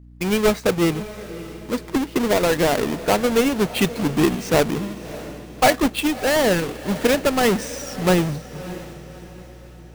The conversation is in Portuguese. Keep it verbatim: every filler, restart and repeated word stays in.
Ninguém gosta dele. Mas por que ele vai largar? Ele tá no meio do título dele, sabe? Vai com o título, é, enfrenta mais, mais